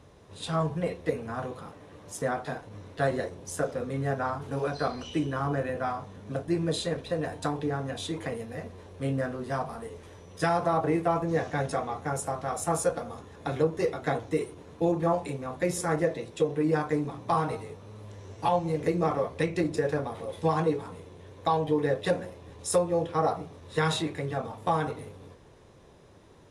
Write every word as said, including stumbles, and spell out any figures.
ชาวเน็ตเต็งงารุขาเสียแท้ได้ใหญ่สัตว์มีญาณเราอัตมตีน้ำไม่ได้ละมติไม่เช่นเพี้ยนจังที่ยามชิขัยเนี่ยมีญาณรู้ยาบาลีจาตาบริตาเนี่ยการจามาการสาธาสัตมาอารมณ์เตะอาการเตะโอยองเองยังใกล้สายเตะจงริยาใกล้มาป้านี่เด้เอาเงินใกล้มาเราได้ได้เจอเธอมาเราตัวนี่มานี่กองโจเล่เพี้ยนเลยทรงยงท่าราบียาชิขัยมาป้านี่เด้